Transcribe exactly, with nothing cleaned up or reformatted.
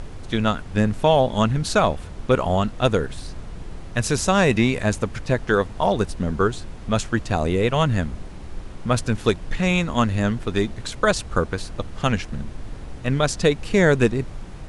do not then fall on himself, but on others. And society, as the protector of all its members, must retaliate on him, must inflict pain on him for the express purpose of punishment, and must take care that it